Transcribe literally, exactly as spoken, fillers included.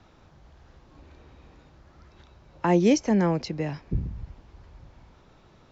а есть она у тебя